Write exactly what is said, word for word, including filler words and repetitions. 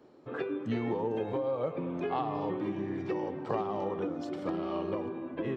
You over, I'll be the proudest fellow.